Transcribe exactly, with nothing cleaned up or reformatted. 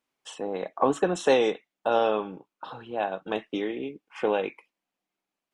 say I was gonna say um oh yeah, my theory for like